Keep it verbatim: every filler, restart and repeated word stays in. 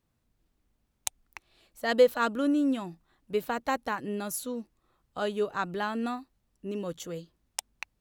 Sabe fablu ninyo befatata nnosu oyo abla ono nimochue.